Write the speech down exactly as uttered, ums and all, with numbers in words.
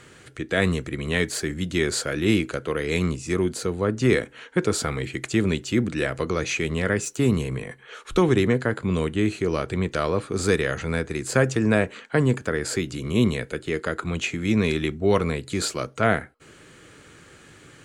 В питании применяются в виде солей, которые ионизируются в воде. Это самый эффективный тип для поглощения растениями, в то время как многие хелаты металлов заряжены отрицательно, а некоторые соединения, такие как мочевина или борная кислота,